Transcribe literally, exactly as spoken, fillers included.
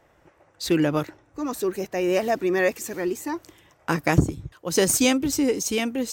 su labor. ¿Cómo surge esta idea? ¿Es la primera vez que se realiza? Acá sí. O sea, siempre se, siempre